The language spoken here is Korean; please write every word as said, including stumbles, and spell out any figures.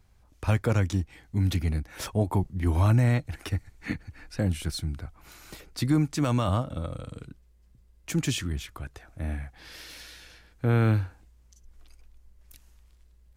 발가락이 움직이는 어, 그 묘하네 이렇게 사연 주셨습니다. 지금쯤 아마 어, 춤추시고 계실 것 같아요. 예. 어,